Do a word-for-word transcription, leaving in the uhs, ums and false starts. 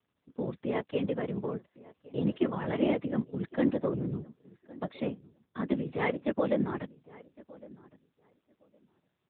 പൂർത്തിയാക്കേണ്ടി വരുമ്പോൾ എനിക്ക് വളരെയധികം ഉത്കണ്ഠ തോന്നുന്നു. പക്ഷേ അത് വിചാരിച്ച പോലെ നട